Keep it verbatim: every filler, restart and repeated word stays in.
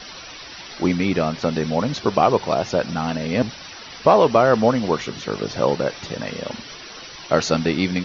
We meet on Sunday mornings for Bible class at nine A M, followed by our morning worship service held at ten A M Our Sunday evening